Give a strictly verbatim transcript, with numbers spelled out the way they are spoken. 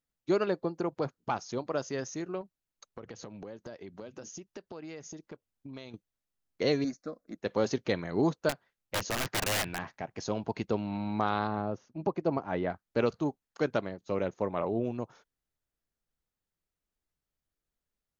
Yo no le encuentro pues pasión, por así decirlo, porque son vueltas y vueltas. Sí te podría decir que me he visto y te puedo decir que me gusta, que son las carreras de NASCAR, que son un poquito más, un poquito más allá. Pero tú cuéntame sobre el Fórmula Uno.